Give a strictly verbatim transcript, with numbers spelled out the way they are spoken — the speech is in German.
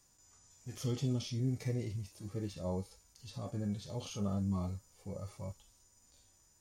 Mit solchen Maschinen kenne ich mich zufällig aus. Ich habe nämlich auch schon einmal, fuhr er fort.